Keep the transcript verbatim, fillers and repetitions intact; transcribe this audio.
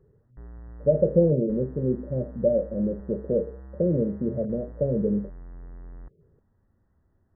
Wapakoni initially cast doubt on this report, claiming he had not found any